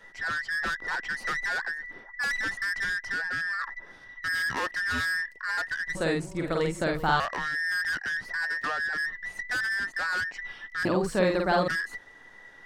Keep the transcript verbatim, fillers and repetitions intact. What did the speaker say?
So you've released so far. And also the relevant